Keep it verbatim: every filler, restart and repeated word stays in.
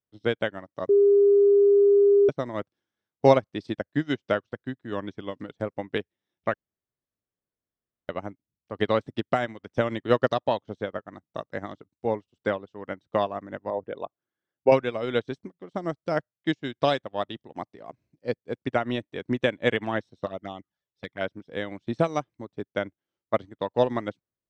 Sitä kannattaa sanoa, että huolehtii siitä kyvystä, ja kun sitä kyky on, niin silloin on myös helpompi rakentaa vähän toki toistakin päin, mutta se on niin kuin joka tapauksessa sieltä kannattaa tehdä on se puolustusteollisuuden skaalaaminen vauhdilla, vauhdilla ylös. Ja sitten mä sanoin, että tämä kysyy taitavaa diplomatiaa, että et pitää miettiä, että miten eri maissa saadaan sekä esimerkiksi E U:n sisällä, mutta sitten varsinkin tuo kolmannes